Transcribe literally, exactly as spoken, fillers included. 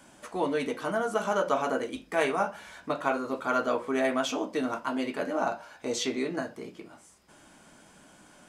服を脱いで必ず肌と肌でいっかいは、まあ、体と体を触れ合いましょうっていうのがアメリカでは主流になっていきます。